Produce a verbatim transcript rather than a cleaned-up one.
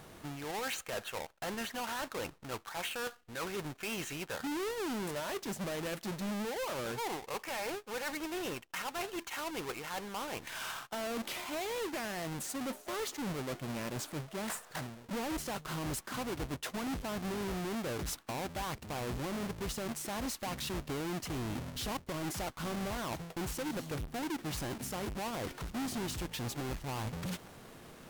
your schedule. And there's no haggling, no pressure, no hidden fees either. Hmm, I just might have to do more. Oh, okay. Whatever you need. How about you tell me what you had in mind? Okay, then. So the first room we're looking at is for guests coming. Blinds dot com is covered over twenty-five million windows, all backed by a one hundred percent satisfaction guarantee. Shop Blinds dot com now and save up to forty percent site-wide. Use restrictions may apply.